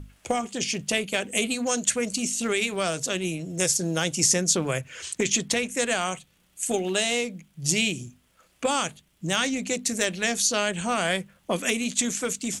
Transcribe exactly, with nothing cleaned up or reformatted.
Procter should take out eighty-one twenty-three. Well, it's only less than ninety cents away. It should take that out for leg D. But now you get to that left side high of eighty-two fifty-five.